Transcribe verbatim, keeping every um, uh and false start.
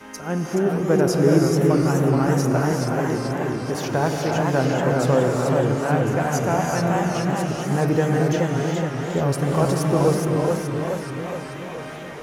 Ein Buch über das Leben von einem Meister des staatlichen Landeszeugers. Es gab einen Menschen, immer wieder Menschen, die aus dem Gottesbewusstsein